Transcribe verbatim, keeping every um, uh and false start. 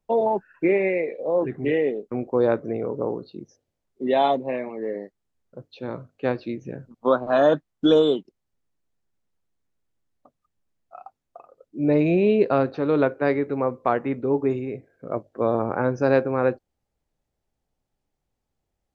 Okay लेकिन okay. तुमको याद नहीं होगा वो चीज। याद है मुझे। अच्छा, क्या चीज है? वो है प्लेट। नहीं, अ, चलो लगता है कि तुम अब पार्टी दोगे ही। अब आंसर है तुम्हारा